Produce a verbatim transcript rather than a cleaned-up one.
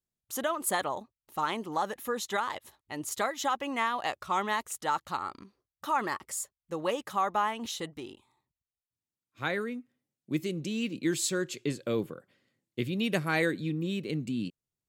So don't settle. Find love at first drive and start shopping now at CarMax dot com. CarMax, the way car buying should be. Hiring? With Indeed, your search is over. If you need to hire, you need Indeed.